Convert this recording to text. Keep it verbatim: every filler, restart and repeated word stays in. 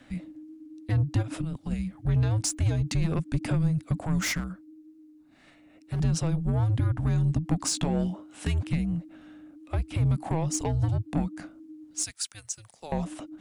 indefinitely renounced the idea of becoming a grocer. And as I wandered round the bookstall, thinking, I came across a little book, Sixpence and Cloth,